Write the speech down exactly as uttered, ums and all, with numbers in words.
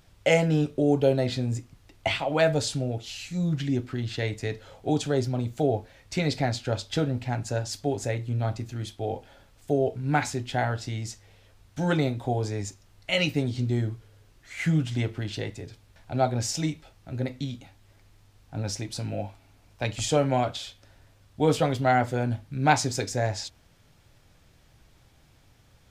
Any or donations, however small, hugely appreciated, all to raise money for Teenage Cancer Trust, Children Cancer, Sports Aid, United Through Sport, for massive charities, brilliant causes. Anything you can do, hugely appreciated. I'm now going to sleep, I'm going to eat, I'm going to sleep some more. Thank you so much. World's Strongest Marathon, massive success.